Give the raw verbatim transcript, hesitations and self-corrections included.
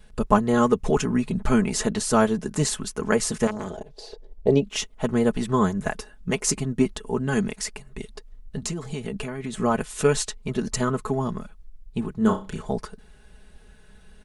but by now the Puerto Rican ponies had decided that this was the race of their lives, and each had made up his mind that Mexican bit or no Mexican bit, until he had carried his rider first into the town of Coamo, he would not be halted.